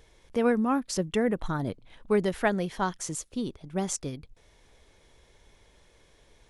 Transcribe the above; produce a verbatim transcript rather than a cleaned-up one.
There were marks of dirt upon it, where the friendly fox's feet had rested.